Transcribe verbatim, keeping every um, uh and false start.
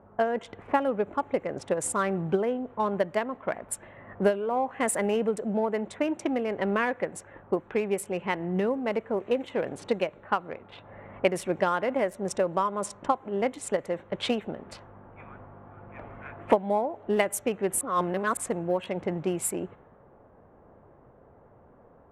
urged fellow Republicans to assign blame on the Democrats. The law has enabled more than twenty million Americans who previously had no medical insurance to get coverage. It is regarded as Mister Obama's top legislative achievement. For more, let's speak with Sam Nimas in Washington, D C